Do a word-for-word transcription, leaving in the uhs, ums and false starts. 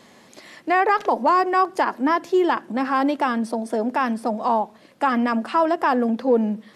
นายรักบอกว่านอกจากหน้าที่หลักนะคะในการส่งเสริมการส่งออกการนำเข้าและการลงทุน